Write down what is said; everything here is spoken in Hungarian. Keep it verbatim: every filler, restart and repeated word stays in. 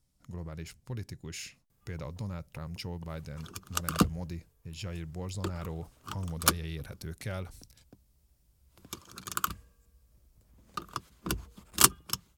globális politikus, például Donald Trump, Joe Biden, Narendra Modi és Jair Bolsonaro hangmodelljei érhetők el.